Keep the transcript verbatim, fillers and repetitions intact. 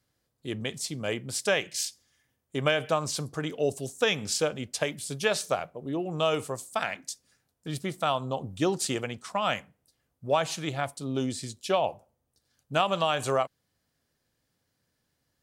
He admits he made mistakes. He may have done some pretty awful things. Certainly tapes suggest that. But we all know for a fact that he's been found not guilty of any crime. Why should he have to lose his job? Now the knives are up.